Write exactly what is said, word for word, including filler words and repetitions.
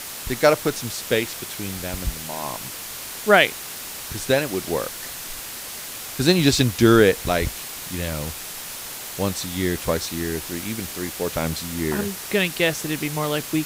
They got to put some space between them and the mom. Right. Because then it would work. Because then you just endure it like, you know, once a year, twice a year, three, even three, four times a year. I'm going to guess that it'd be more like week